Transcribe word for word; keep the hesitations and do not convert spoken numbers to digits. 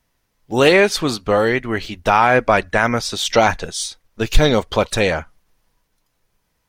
Laius was buried where he died by Damasistratus, the king of Plataea.